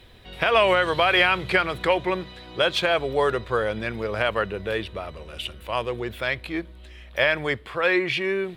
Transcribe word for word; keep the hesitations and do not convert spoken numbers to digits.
Hello, everybody. I'm Kenneth Copeland. Let's have a word of prayer, and then we'll have our today's Bible lesson. Father, we thank you, and we praise you